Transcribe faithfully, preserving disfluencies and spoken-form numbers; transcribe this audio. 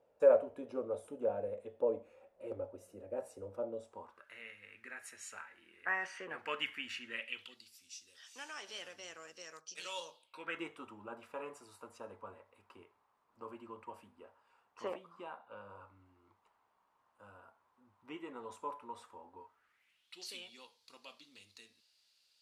Sarà tutto il giorno a studiare e poi, eh ma questi ragazzi non fanno sport. Eh, grazie assai. Eh sì, no. È un po' difficile, è un po' difficile. No, no, è vero, è vero, è vero. Ti Però, dico... come hai detto tu, la differenza sostanziale qual è? È che, lo vedi con tua figlia, tua sì. figlia um, uh, vede nello sport uno sfogo. Tuo sì. figlio probabilmente